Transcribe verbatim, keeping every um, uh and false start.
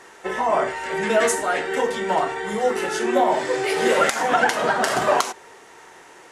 Hard, it melts like Pokemon, we all catch them all. Yeah.